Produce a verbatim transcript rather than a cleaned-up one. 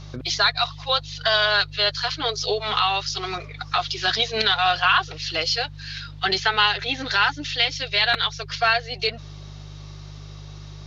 Ich sage auch kurz, äh, wir treffen uns oben auf so einem, auf dieser riesen äh, Rasenfläche. Und ich sag mal, riesen Rasenfläche wäre dann auch so quasi den